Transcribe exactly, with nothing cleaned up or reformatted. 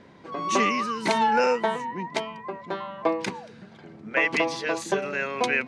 Jesus loves me, maybe just a little bit